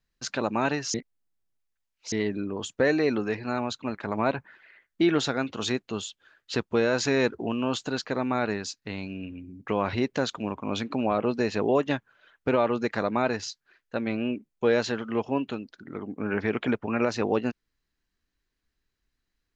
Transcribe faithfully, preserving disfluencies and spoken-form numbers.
calamares, eh, los pele, los deje nada más con el calamar y los hagan trocitos. Se puede hacer unos tres calamares en rodajitas, como lo conocen como aros de cebolla, pero aros de calamares. También puede hacerlo junto, ent- lo- me refiero que le pongan la cebolla